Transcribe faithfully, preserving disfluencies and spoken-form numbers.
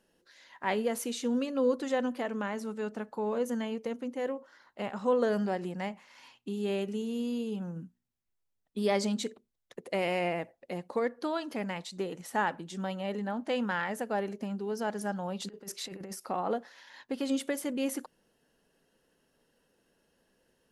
Aí assiste um minuto, já não quero mais, vou ver outra coisa, né? E o tempo inteiro é, rolando ali, né? E ele. E a gente é, é, cortou a internet dele, sabe? De manhã ele não tem mais, agora ele tem duas horas à noite, depois que chega da escola, porque a gente percebia esse